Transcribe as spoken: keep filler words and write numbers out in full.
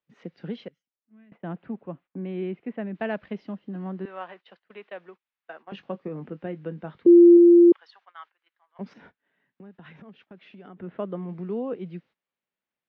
cette richesse. Ouais, c'est un tout, quoi. Mais est-ce que ça met pas la pression, finalement, de devoir être sur tous les tableaux? Bah, moi, je crois qu'on ne peut pas être bonne partout. J'ai l'impression qu'on a un peu des tendances. Moi, par exemple, je crois que je suis un peu forte dans mon boulot et du